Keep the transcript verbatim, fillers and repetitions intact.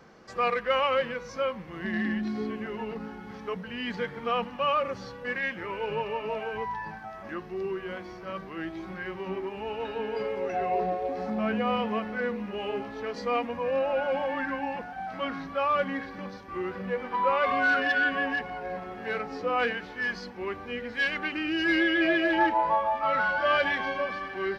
Сторгается мыслью, что близок нам Марс перелет, любуясь обычной луною, стояла ты молча со мною. Мы ждали, что вспыхнет вдали мерцающий спутник Земли. Мы ждали, что вспыхнет